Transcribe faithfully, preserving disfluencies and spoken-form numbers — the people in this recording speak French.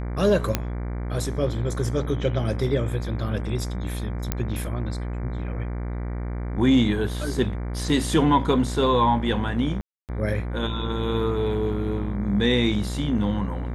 Ah d'accord. Ah c'est pas parce que c'est pas ce que tu entends à la télé, en fait, tu entends à la télé, ce qui est un petit peu différent de ce que tu me dis là, ouais. Oui, euh, c'est c'est sûrement comme ça en Birmanie. Ouais. Euh, mais ici, non, non.